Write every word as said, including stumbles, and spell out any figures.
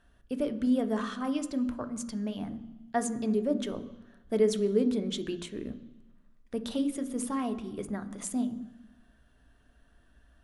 If it be of the highest importance to man, as an individual, that his religion should be true, the case of society is not the same.